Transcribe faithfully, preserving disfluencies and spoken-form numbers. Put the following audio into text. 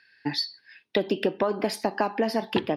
tot i que poc destacables arquitectònicament.